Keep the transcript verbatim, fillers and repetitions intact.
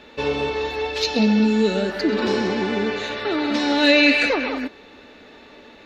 trong mưa thu ai không